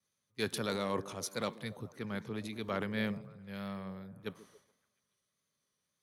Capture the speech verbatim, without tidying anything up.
कि अच्छा लगा और ख़ासकर आपने खुद के मैथोलॉजी के बारे में अ, जब